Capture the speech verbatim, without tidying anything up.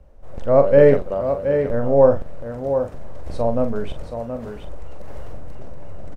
Oh, hey, oh, hey, there are more, there are more. It's all numbers, it's all numbers.